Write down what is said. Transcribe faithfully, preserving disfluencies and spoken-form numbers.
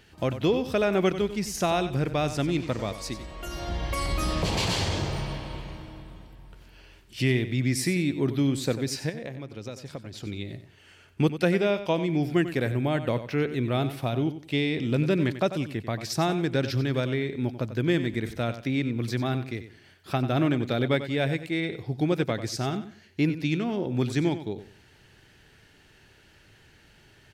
और दो खला नवर्दों की साल भर बाद जमीन पर वापसी। ये बीबीसी उर्दू सर्विस है। अहमद रजा से खबरें सुनिए। मुत्तहिदा कौमी मूवमेंट के रहनुमा डॉक्टर इमरान फारूक के लंदन में कत्ल के पाकिस्तान में दर्ज होने वाले मुकदमे में गिरफ्तार तीन मुल्जिमान के खानदानों ने मुतालबा किया है कि हुकूमत पाकिस्तान इन तीनों मुल्जिमों को